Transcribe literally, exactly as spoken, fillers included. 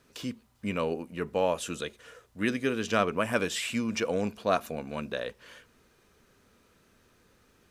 keep, you know, your boss who's like really good at his job and might have his huge own platform one day.